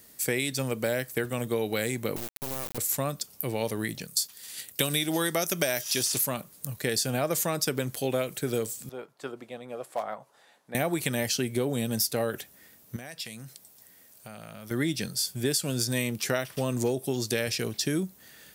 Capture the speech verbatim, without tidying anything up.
fades on the back, they're going to go away, but we'll pull out the front of all the regions. Don't need to worry about the back, just the front. Okay, so now the fronts have been pulled out to the, the to the beginning of the file. Now we can actually go in and start matching uh, the regions. This one's named track one vocals dash oh two.